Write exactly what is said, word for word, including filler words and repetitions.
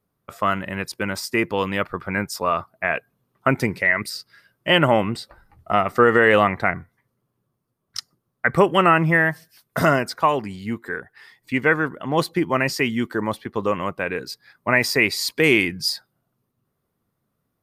fun, and it's been a staple in the Upper Peninsula at hunting camps and homes uh, for a very long time. I put one on here. It's called euchre. If you've ever, most people, when I say euchre, most people don't know what that is. When I say spades,